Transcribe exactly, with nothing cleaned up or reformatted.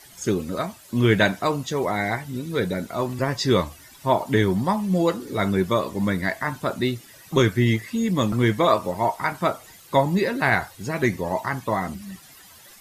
sử nữa. Người đàn ông châu Á, những người đàn ông ra trường, họ đều mong muốn là người vợ của mình hãy an phận đi. Bởi vì khi mà người vợ của họ an phận, có nghĩa là gia đình của họ an toàn.